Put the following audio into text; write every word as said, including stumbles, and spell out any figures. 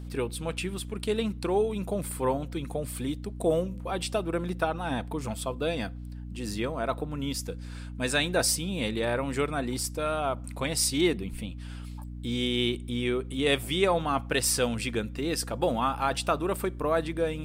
entre outros motivos, porque ele entrou em confronto, em conflito com a ditadura militar na época. O João Saldanha, diziam, era comunista, mas ainda assim ele era um jornalista conhecido, enfim. E, e, e havia uma pressão gigantesca. Bom, a, a ditadura foi pródiga em